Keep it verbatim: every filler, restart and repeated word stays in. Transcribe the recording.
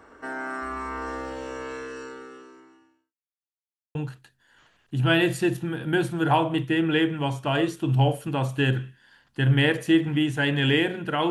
Punkt. Ich meine, jetzt, jetzt müssen wir halt mit dem leben, was da ist und hoffen, dass der, der März irgendwie seine Lehren draus